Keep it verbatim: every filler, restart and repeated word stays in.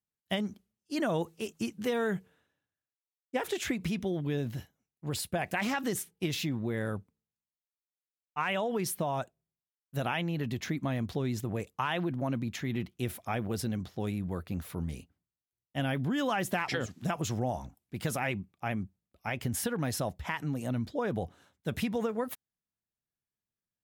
And, you know, it, it, they're, you have to treat people with respect. I have this issue where I always thought that I needed to treat my employees the way I would want to be treated if I was an employee working for me. And I realized that sure. was that was wrong because I I'm I consider myself patently unemployable. The people that work for